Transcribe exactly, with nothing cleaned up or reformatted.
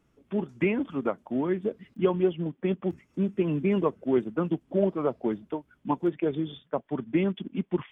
por dentro da coisa e, ao mesmo tempo, entendendo a coisa, dando conta da coisa. Então, uma coisa que às vezes está por dentro e por